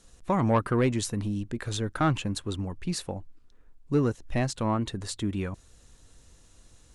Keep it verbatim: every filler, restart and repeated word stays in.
Far more courageous than he, because her conscience was more peaceful, Lilith passed on to the studio.